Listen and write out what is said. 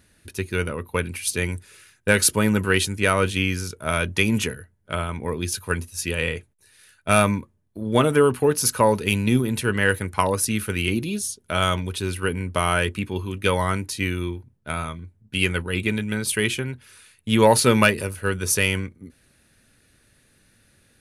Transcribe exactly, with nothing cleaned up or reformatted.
in particular that were quite interesting that explain liberation theology's uh, danger, um, or at least according to the C I A. Um, one of their reports is called A New Inter-American Policy for the eighties, um, which is written by people who would go on to um, be in the Reagan administration. You also might have heard the same